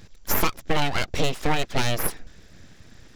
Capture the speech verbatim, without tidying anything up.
Sats blow at P three, please.